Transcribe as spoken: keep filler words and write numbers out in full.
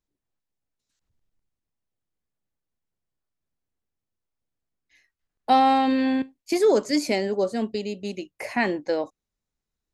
嗯，其实我之前如果是用哔哩哔哩看的